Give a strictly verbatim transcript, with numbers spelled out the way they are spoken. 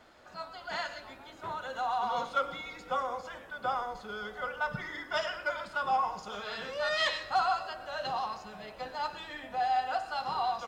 On se glisse dans cette danse, que la plus belle s'avance. On se glisse dans cette danse, mais que la plus belle s'avance.